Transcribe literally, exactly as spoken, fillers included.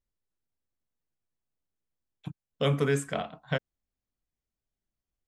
本当ですか？